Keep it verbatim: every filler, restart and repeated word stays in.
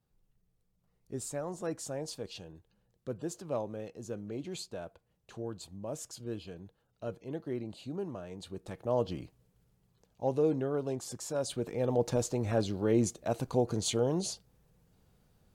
It sounds like science fiction, but this development is a major step towards Musk's vision of integrating human minds with technology. Although Neuralink's success with animal testing has raised ethical concerns,